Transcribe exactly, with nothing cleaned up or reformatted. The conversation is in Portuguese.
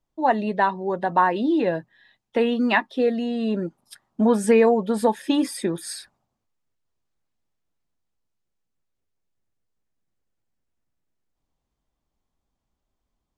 ali da Rua da Bahia tem aquele Museu dos Ofícios.